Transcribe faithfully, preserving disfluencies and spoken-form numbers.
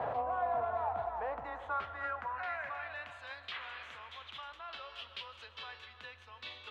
Make this a feel, want this violence and try. So much man I love to fuss and fight, we take some to